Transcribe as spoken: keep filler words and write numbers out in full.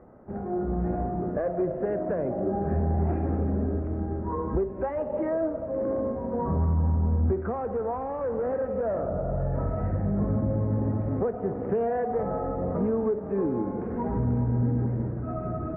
And we say thank you. We thank you because you've already done what you said you would do.